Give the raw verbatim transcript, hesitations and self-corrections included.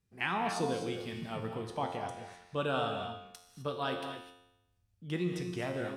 now so that we can uh, record this podcast. But uh, but like getting together